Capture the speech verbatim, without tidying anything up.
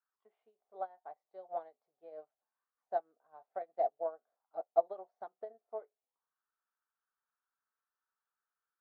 two sheets left. I still wanted to give some uh, friends at work a, a little something for